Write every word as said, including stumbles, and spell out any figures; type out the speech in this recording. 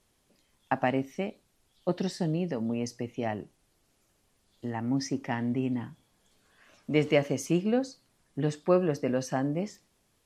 aparece otro sonido muy especial, la música andina. Desde hace siglos, los pueblos de los Andes